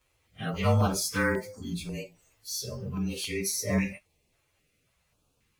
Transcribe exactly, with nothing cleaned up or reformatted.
Uh, we don't want to stir it completely, so we want to make sure it's uh,